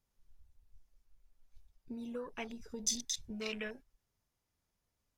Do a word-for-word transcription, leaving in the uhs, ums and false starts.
Milo Aligrudić naît le .